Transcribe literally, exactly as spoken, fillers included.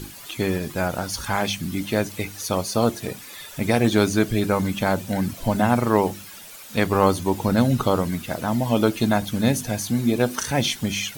که در از خشم یکی از احساساته، اگر اجازه پیدا میکرد اون هنر رو ابراز بکنه اون کارو میکرد، اما حالا که نتونست تصمیم گرفت خشمش